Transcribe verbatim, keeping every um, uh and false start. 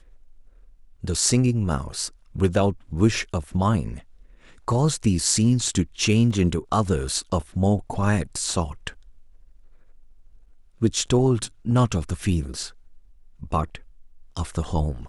The Singing Mouse, without wish of mine, caused these scenes to change into others of more quiet sort, which told not of the fields, but of the home.